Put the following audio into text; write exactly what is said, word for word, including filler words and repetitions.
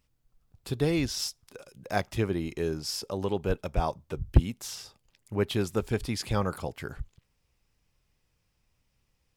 Today's activity is a little bit about the Beats, which is the fifties counterculture.